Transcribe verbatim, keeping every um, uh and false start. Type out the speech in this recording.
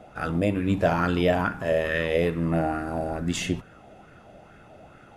almeno in Italia, è una disciplina